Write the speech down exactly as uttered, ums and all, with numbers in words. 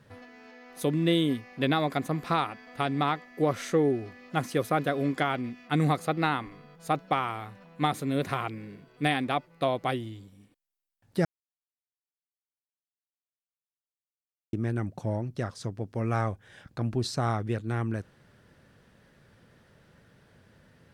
สมนี้ได้นำเอาการสัมภาษณ์ท่านมาร์คกัวชูนักเชี่ยวชาญจากองค์การอนุรักษ์สัตว์น้ำสัตว์ป่ามาเสนอทานในอันดับต่อไปแม่น้ำของจากสปป.ลาวกัมพูชาเวียดนามและ